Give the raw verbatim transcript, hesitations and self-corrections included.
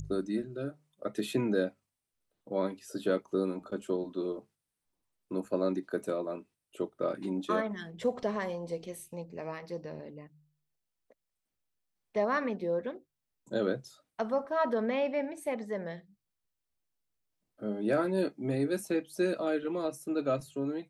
sıcaklığı değil de ateşin de o anki sıcaklığının kaç olduğunu falan dikkate alan çok daha ince. Aynen, çok daha ince, kesinlikle bence de öyle. Devam ediyorum. Evet. Avokado meyve mi sebze mi? Ee, Yani meyve sebze ayrımı aslında gastronomik